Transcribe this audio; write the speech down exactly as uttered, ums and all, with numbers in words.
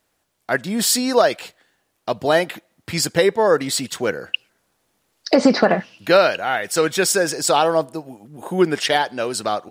Are, do you see like a blank piece of paper or do you see Twitter? I see Twitter. Good. All right. So it just says, so I don't know if the, who in the chat knows about